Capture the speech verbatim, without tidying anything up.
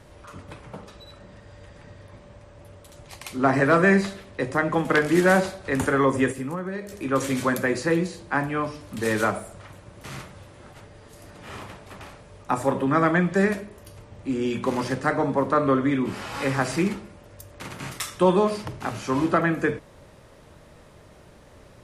Las edades están comprendidas entre los diecinueve y los cincuenta y seis años de edad. Afortunadamente, y como se está comportando el virus es así, todos, absolutamente